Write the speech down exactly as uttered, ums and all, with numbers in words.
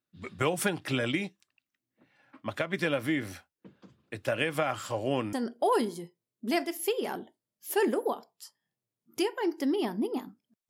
באופן כללי, מכבי תל אביב, את הרבע האחרון... Oj, blev det fel? Förlåt. Det var inte meningen.